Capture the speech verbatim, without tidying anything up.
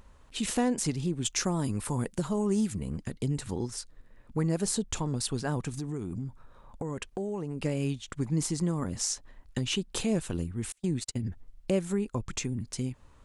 She fancied he was trying for it the whole evening at intervals, whenever Sir Thomas was out of the room, or at all engaged with Missus Norris, and she carefully refused him every opportunity.